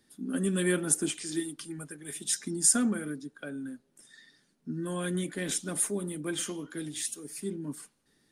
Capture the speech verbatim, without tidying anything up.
Они, наверное, с точки зрения кинематографической не самые радикальные, но они, конечно, на фоне большого количества фильмов